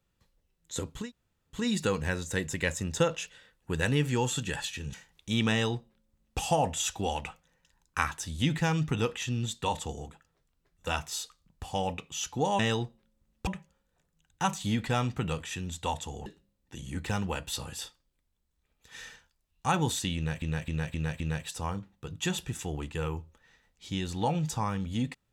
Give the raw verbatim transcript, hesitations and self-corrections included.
So please, please don't hesitate to get in touch with any of your suggestions. Email podsquad at u can productions dot org. That's podsquad. Mail pod at u can productions dot org, the UCAN website. I will see you next, next, next, next time, but just before we go, here's long-time UCAN